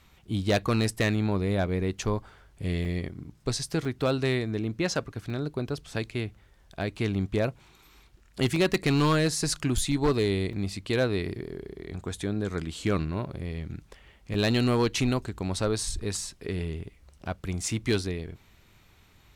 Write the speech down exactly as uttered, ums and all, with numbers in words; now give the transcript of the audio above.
y ya con este ánimo de haber hecho eh, pues este ritual de, de limpieza, porque al final de cuentas pues hay que, hay que limpiar. Y fíjate que no es exclusivo de ni siquiera de en cuestión de religión, ¿no? Eh, el Año Nuevo Chino, que como sabes es eh, a principios de